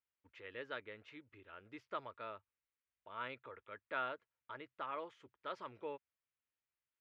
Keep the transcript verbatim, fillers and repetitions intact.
उंचेल्या जाग्यांची भिरांत दिसता म्हाका. पांय कडकडटात आनी ताळो सुकता सामको.